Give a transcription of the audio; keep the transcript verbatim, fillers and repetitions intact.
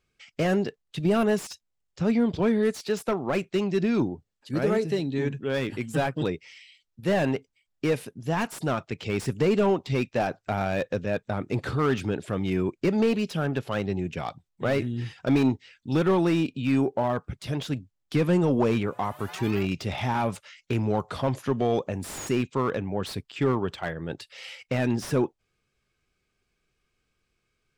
And to be honest, tell your employer it's just the right thing to do. Do right? the right thing, dude. Right, exactly. Then if that's not the case, if they don't take that uh, that um, encouragement from you, it may be time to find a new job, right? Mm-hmm. I mean, literally, you are potentially giving away your opportunity to have a more comfortable and safer and more secure retirement. And so